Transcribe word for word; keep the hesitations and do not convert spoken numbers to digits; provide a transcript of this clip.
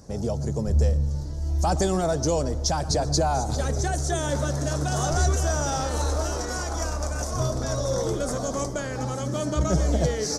Mediocri come te. Fatene una ragione, cia cia cia. Cia cia cia, hai fatto una bella figura. Quello si fa bene, ma non conta proprio niente.